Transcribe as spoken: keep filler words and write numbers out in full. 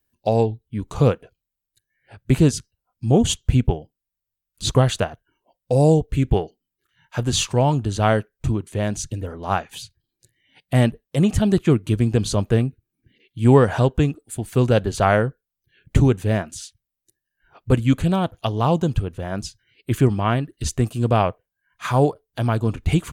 all you could. Because most people, scratch that, all people have this strong desire to advance in their lives. And anytime that you're giving them something, you are helping fulfill that desire to advance. But you cannot allow them to advance if your mind is thinking about, how am I going to take from